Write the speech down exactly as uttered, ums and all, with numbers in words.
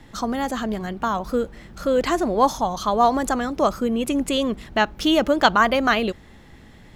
เขาไม่น่าจะทำอย่างนั้นเปล่าคือคือถ้าสมมติว่าขอเขาว่ามันจะไม่ต้องตรวจคืนนี้จริงๆแบบพี่อย่าเพิ่งกลับบ้านได้ไหมหรือ